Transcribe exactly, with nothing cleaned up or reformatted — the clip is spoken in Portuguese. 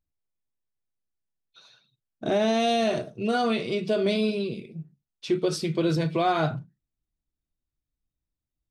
É, não, e, e também, tipo assim, por exemplo, ah,